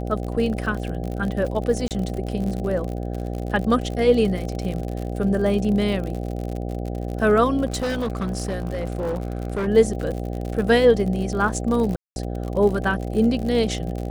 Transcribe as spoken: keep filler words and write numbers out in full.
of Queen Catherine and her opposition to the king's will had much alienated him from the Lady Mary. Her own maternal concern, therefore, for Elizabeth prevailed in these last moments over that indignation